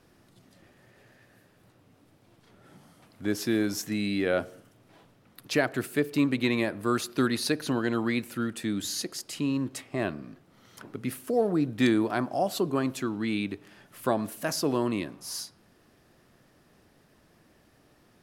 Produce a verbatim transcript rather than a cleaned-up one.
This is the uh, chapter fifteen, beginning at verse thirty-six, and we're going to read through to sixteen ten. But before we do, I'm also going to read from Thessalonians.